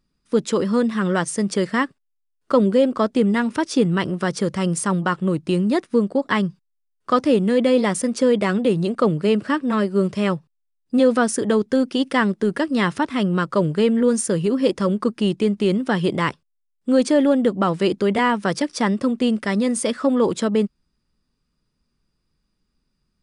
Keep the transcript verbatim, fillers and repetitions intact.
vượt trội hơn hàng loạt sân chơi khác. Cổng game có tiềm năng phát triển mạnh và trở thành sòng bạc nổi tiếng nhất Vương quốc Anh. Có thể nơi đây là sân chơi đáng để những cổng game khác noi gương theo. Nhờ vào sự đầu tư kỹ càng từ các nhà phát hành mà cổng game luôn sở hữu hệ thống cực kỳ tiên tiến và hiện đại. Người chơi luôn được bảo vệ tối đa và chắc chắn thông tin cá nhân sẽ không lộ cho bên